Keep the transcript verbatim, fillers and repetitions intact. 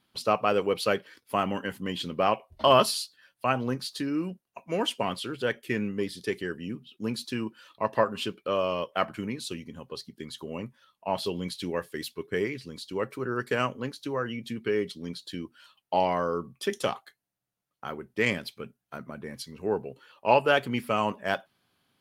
Stop by that website to find more information about us. Find links to more sponsors that can basically take care of you. Links to our partnership uh, opportunities so you can help us keep things going. Also links to our Facebook page, links to our Twitter account, links to our YouTube page, links to our TikTok. I would dance, but I, my dancing is horrible. All of that can be found at